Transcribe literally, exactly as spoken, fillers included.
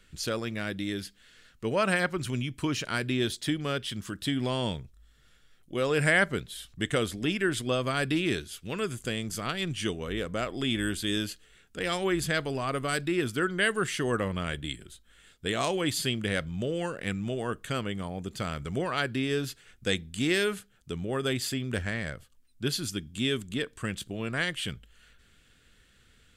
selling ideas. But what happens when you push ideas too much and for too long? Well, it happens because leaders love ideas. One of the things I enjoy about leaders is they always have a lot of ideas. They're never short on ideas. They always seem to have more and more coming all the time. The more ideas they give, the more they seem to have. This is the give-get principle in action.